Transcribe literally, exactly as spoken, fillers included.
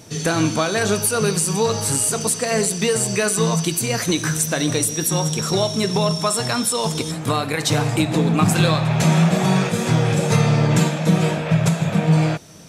Там полежит целый взвод, запускаюсь без газовки. Техник в старенькой спецовке хлопнет борт по законцовке. Два грача идут на взлет.